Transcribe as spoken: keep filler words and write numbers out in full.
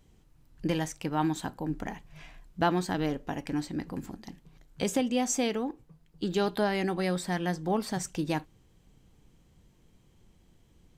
de las que vamos a comprar. Vamos a ver para que no se me confundan. Es el día cero y yo todavía no voy a usar las bolsas que ya